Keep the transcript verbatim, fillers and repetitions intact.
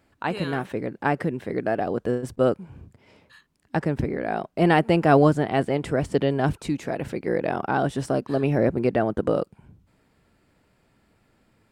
I yeah. could not figure. I couldn't figure that out with this book. I couldn't figure it out. And I think I wasn't as interested enough to try to figure it out. I was just like, let me hurry up and get done with the book.